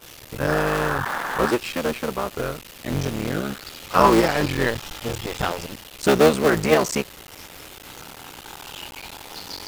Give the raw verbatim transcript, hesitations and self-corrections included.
Uh, was it shit? I should have bought that. Engineer? Oh, yeah, Engineer. fifty thousand. So those were D L C